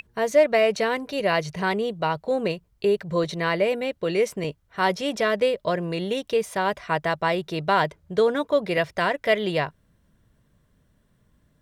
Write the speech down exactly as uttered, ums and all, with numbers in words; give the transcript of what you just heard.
Azerbaijan की राजधानी Baku में एक भोजनालय में पुलिस ने हाजीजादे और मिल्ली के साथ हाथापाई के बाद दोनों को गिरफ्तार कर लिया।